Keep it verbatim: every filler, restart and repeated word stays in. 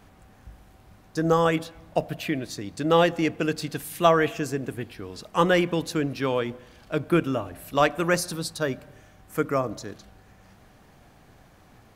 Denied opportunity, denied the ability to flourish as individuals, unable to enjoy a good life, like the rest of us take for granted.